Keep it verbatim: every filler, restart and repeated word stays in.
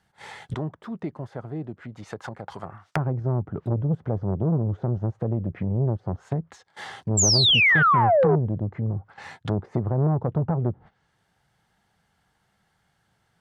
Donc tout est conservé depuis mille sept cent quatre-vingts. Par exemple, au douze Place Vendôme, où nous sommes installés depuis mille neuf cent sept, nous avons plus de soixante tonnes de documents. Donc c'est vraiment, quand on parle de